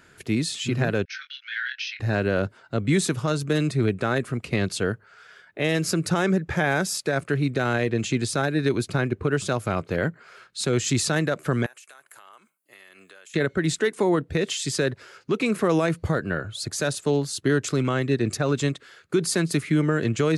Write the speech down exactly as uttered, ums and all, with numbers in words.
fifties. She'd mm-hmm. had a troubled marriage. She'd had an abusive husband who had died from cancer. And some time had passed after he died, and she decided it was time to put herself out there. So she signed up for Match dot com, and uh, she had a pretty straightforward pitch. She said, looking for a life partner, successful, spiritually minded, intelligent, good sense of humor, enjoys